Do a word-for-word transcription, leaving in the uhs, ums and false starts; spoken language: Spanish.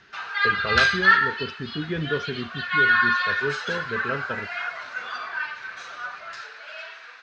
El palacio lo constituyen dos edificios yuxtapuestos de planta recta.